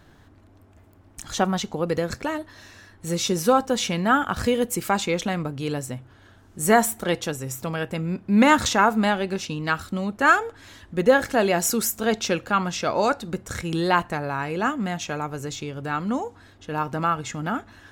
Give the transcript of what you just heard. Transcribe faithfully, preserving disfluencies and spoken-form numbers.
עכשיו מה שקורה בדרך כלל, זה שזאת השינה הכי רציפה שיש להם בגיל הזה. זה הסטרץ' הזה. זאת אומרת, הם מעכשיו, מהרגע שהנחנו אותם, בדרך כלל יעשו סטרץ' של כמה שעות בתחילת הלילה, מהשלב הזה שהרדמנו, של ההרדמה הראשונה,